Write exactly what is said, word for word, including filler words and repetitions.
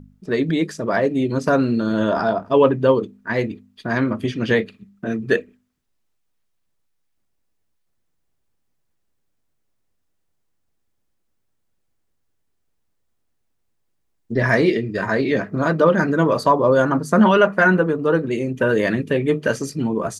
تلاقيه بيكسب عادي مثلا، آه، اول الدوري عادي، فاهم؟ مفيش مشاكل. الد- دي حقيقي، دي حقيقي. احنا الدوري عندنا بقى صعب قوي. انا بس انا هقول لك فعلا ده بيندرج لايه. انت يعني انت جبت اساس الموضوع،